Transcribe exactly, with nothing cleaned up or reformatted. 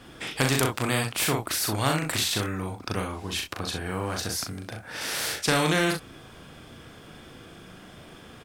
현지 덕분에 추억 소환 그 시절로 돌아가고 싶어져요 하셨습니다. 자, 오늘